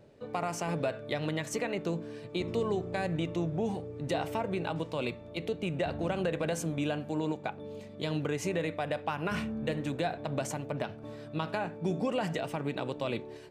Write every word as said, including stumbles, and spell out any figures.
Para sahabat yang menyaksikan itu, itu luka di tubuh Ja'far bin Abu Thalib itu tidak kurang daripada sembilan puluh luka yang berisi daripada panah dan juga tebasan pedang. Maka gugurlah Ja'far bin Abu Thalib.